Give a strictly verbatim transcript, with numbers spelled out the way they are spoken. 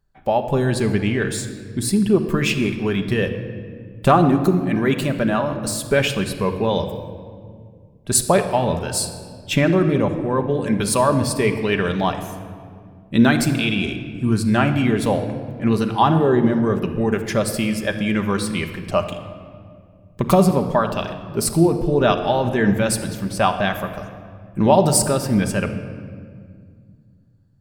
ball players over the years who seemed to appreciate what he did. Don Newcombe and Ray Campanella especially spoke well of him. Despite all of this, Chandler made a horrible and bizarre mistake later in life. In nineteen eighty-eight, he was ninety years old and was an honorary member of the Board of Trustees at the University of Kentucky. Because of apartheid, the school had pulled out all of their investments from South Africa, and while discussing this at a